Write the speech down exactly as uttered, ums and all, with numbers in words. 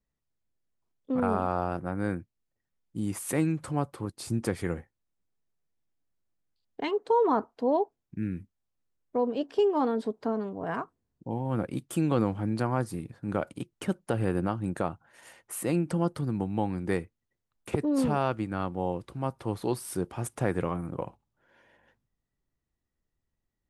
응. 아, 나는 이 생토마토 진짜 싫어해. 생토마토? 음. 그럼 익힌 거는 좋다는 거야? 어, 나 익힌 거는 환장하지. 그러니까 익혔다 해야 되나? 그러니까 생토마토는 못 먹는데 응. 케찹이나 뭐 토마토 소스, 파스타에 들어가는 거.